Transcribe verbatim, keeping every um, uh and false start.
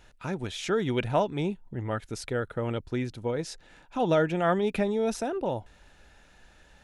"I was sure you would help me," remarked the Scarecrow in a pleased voice. "How large an army can you assemble?"